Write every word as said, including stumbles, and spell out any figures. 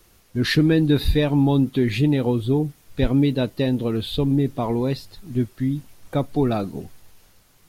Le chemin de fer Monte Generoso permet d'atteindre le sommet par l'ouest depuis Capolago.